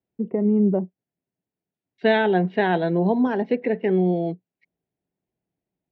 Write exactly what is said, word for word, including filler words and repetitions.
الكمين ده. فعلًا، فعلًا، وهُم على فكرة كانوا